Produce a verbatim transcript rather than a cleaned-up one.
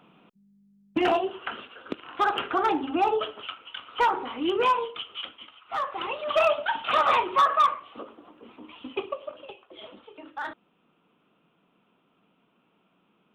Ready? Salsa, come on, you ready? Salsa, are you ready? Salsa, are you ready? Come on, Salsa!